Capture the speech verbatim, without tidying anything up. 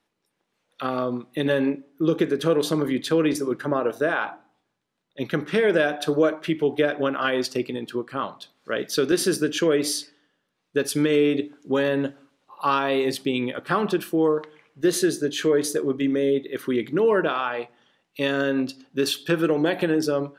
um, and then look at the total sum of utilities that would come out of that, and compare that to what people get when I is taken into account, right? So this is the choice that's made when I is being accounted for. This is the choice that would be made if we ignored I, and this pivotal mechanism